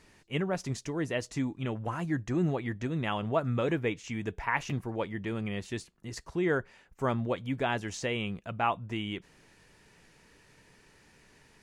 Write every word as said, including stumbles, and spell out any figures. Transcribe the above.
interesting stories as to, you know, why you're doing what you're doing now and what motivates you, the passion for what you're doing. And it's just, it's clear from what you guys are saying about the